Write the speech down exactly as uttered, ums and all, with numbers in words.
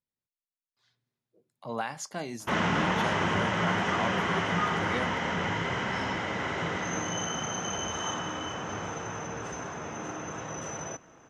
Alaska is the only jet aircraft operating to the airport.